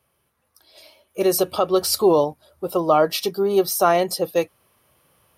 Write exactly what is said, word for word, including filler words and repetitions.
It is a public school with a large degree of scientific